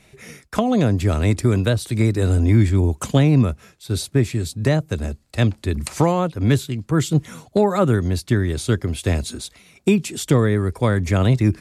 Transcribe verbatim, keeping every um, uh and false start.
Calling on Johnny to investigate an unusual claim, a suspicious death, an attempted fraud, a missing person, or other mysterious circumstances. Each story required Johnny to